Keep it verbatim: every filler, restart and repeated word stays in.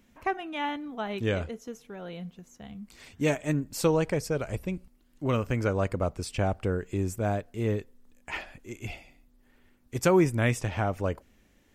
coming in. Like, yeah. it's just really interesting. Yeah. And so, like I said, I think one of the things I like about this chapter is that it, it it's always nice to have like